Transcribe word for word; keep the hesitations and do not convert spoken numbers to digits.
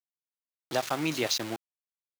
La familia se mudó.